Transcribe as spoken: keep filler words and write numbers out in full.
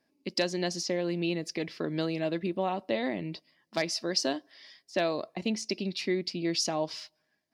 it doesn't necessarily mean it's good for a million other people out there, and vice versa. So I think sticking true to yourself